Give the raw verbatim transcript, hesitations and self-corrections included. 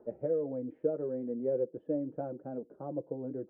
a harrowing, shuddering, and yet at the same time kind of comical entertainment.